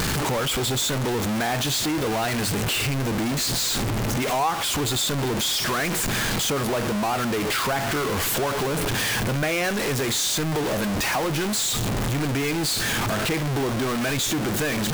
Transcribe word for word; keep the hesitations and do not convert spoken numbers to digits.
of course, was a symbol of majesty. The lion is the king of the beasts. The ox was a symbol of strength, sort of like the modern-day tractor or forklift. The man is a symbol of intelligence. Human beings are capable of doing many stupid things,